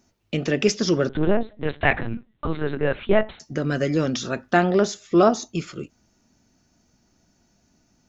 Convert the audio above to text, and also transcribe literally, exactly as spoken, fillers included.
Entre aquestes obertures destaquen els esgrafiats de medallons, rectangles, flors i fruit.